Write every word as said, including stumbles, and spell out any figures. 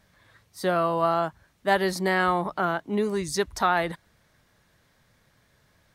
So uh, that is now uh, newly zip tied.